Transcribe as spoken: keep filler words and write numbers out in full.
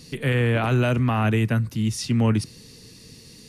eh, allarmare tantissimo rispetto